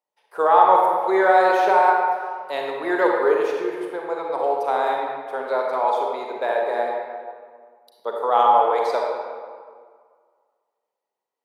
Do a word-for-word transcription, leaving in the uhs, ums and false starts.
Karamo from Queer Eye shot, and the weirdo British dude who's been with him the whole time turns out to also be the bad guy. But Karamo wakes up